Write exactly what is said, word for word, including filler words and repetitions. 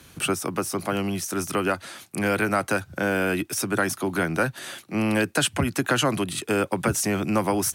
przez obecną panią minister zdrowia Renatę Sobierańską-Grendę. Też polityka rządu obecnie nowa ustawa